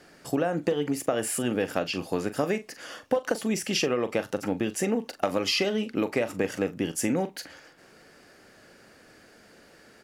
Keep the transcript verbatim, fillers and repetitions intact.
חולן פרק מספר עשרים ואחת של חוזק חבית, פודקאסט וויסקי שלא לוקח את עצמו ברצינות, אבל שרי לוקח בהחלט ברצינות.